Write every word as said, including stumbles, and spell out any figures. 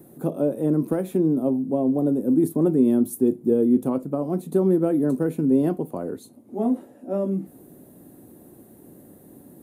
an impression of well, one of the, at least one of the amps that uh, you talked about. Why don't you tell me about your impression of the amplifiers? Well, um,